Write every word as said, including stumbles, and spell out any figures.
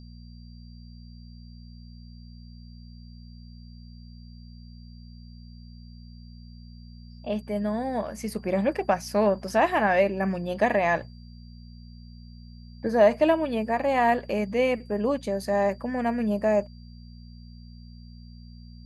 Este, no, si supieras lo que pasó, tú sabes, Anabel, la muñeca real. Tú sabes que la muñeca real es de peluche, o sea, es como una muñeca de...